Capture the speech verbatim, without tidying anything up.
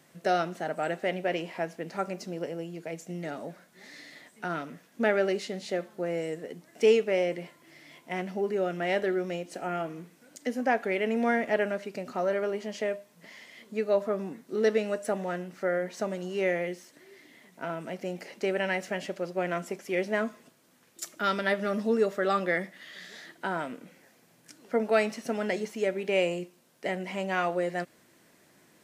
the I'm sad about. If anybody has been talking to me lately, you guys know um, my relationship with David and Julio and my other roommates um, isn't that great anymore. I don't know if you can call it a relationship. You go from living with someone for so many years. Um, I think David and I's friendship was going on six years now. Um, and I've known Julio for longer. Um, from going to someone that you see every day and hang out with. And